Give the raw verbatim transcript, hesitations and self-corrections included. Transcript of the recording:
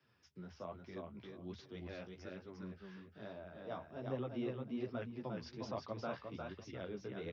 saker, trosfrihet, liksom, eh, ja, en del av de, de litt mer vanskelige sakene der, frivillig er jo beveget